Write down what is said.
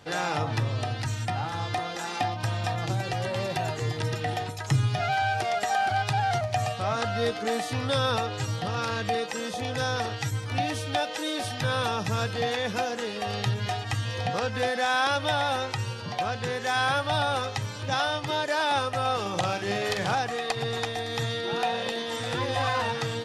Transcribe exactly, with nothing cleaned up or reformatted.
Ram Ram Ram Hare Hare Hare Krishna Hare Krishna Krishna Krishna Hare Hare Hare Ram Hare Ram Ram Ram Hare Hare.